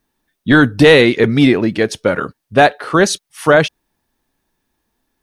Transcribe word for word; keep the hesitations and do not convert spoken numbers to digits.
your day immediately gets better. That crisp, fresh